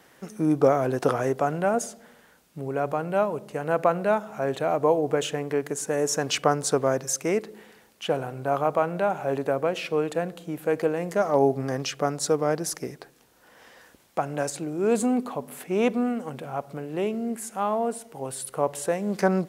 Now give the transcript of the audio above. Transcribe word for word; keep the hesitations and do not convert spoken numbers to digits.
über alle drei Bandhas, Mula Bandha, Uddiyana Bandha, halte aber Oberschenkelgesäß entspannt, soweit es geht. Jalandhara Bandha, halte dabei Schultern, Kiefergelenke, Augen entspannt, soweit es geht. Bandhas lösen, Kopf heben und atme links aus, Brustkorb senken,